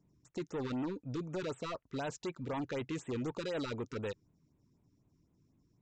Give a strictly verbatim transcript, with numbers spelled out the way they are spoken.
ಅಸ್ತಿತ್ವವನ್ನು ದುಗ್ಧರಸ plastic bronchitis ಎಂದು ಕರೆಯಲಾಗುತ್ತದೆ.